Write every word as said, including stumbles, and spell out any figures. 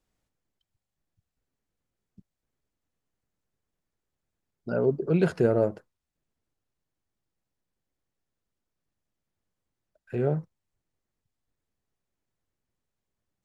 قول لي اختيارات. ايوه.